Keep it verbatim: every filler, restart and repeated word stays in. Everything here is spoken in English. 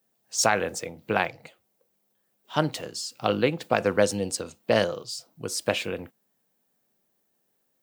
silencing blank. Hunters are linked by the resonance of bells with special